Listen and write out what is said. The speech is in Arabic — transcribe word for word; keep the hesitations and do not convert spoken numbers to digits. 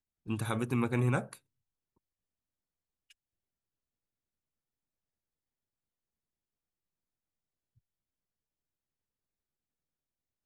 انت حبيت المكان هناك؟